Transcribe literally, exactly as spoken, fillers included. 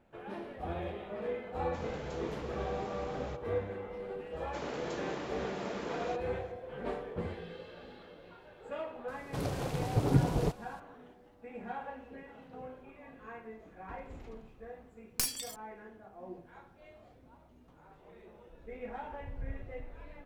Die Herren bilden